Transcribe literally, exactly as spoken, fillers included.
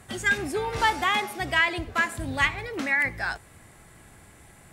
Isang Zumba dance na galing pa sa Latin America.